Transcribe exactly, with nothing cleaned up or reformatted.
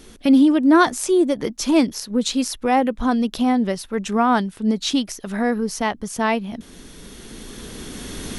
and he would not see that the tints which he spread upon the canvas were drawn from the cheeks of her who sat beside him.